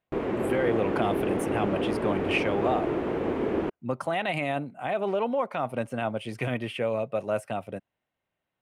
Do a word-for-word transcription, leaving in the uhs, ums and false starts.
Very little confidence in how much he's going to show up. McClanahan, I have a little more confidence in how much he's going to show up, but less confidence